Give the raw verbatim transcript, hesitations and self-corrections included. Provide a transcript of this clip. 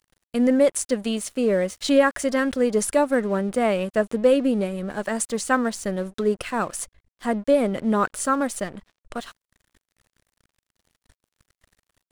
In the midst of these fears, she accidentally discovered one day that the baby name of Esther Summerson of Bleak House had been not Summerson, but